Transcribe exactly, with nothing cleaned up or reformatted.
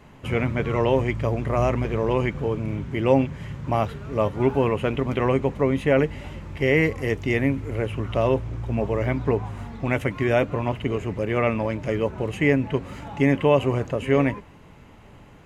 meteorológicas, un radar meteorológico en Pilón, más los grupos de los centros meteorológicos provinciales que eh, tienen resultados como por ejemplo una efectividad de pronóstico superior al noventa y dos por ciento, tiene todas sus estaciones